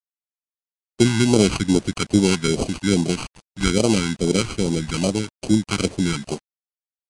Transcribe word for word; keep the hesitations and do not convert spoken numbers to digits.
Un número significativo de sus miembros llegaron a integrarse en el llamado Culto Regimiento.